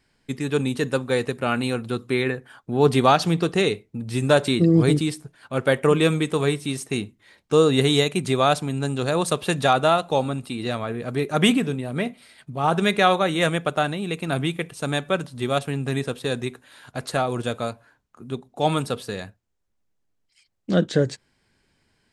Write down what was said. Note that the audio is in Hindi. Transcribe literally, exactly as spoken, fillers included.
थी, जो नीचे दब गए थे प्राणी और जो पेड़, वो जीवाश्म ही तो थे, जिंदा चीज वही हम्म। चीज। और पेट्रोलियम भी तो वही चीज थी। तो यही है कि जीवाश्म ईंधन जो है वो सबसे ज्यादा कॉमन चीज है हमारी अभी अभी की दुनिया में। बाद में क्या होगा ये हमें पता नहीं, लेकिन अभी के समय पर जीवाश्म ईंधन ही सबसे अधिक अच्छा ऊर्जा का जो कॉमन सबसे है। अच्छा अच्छा।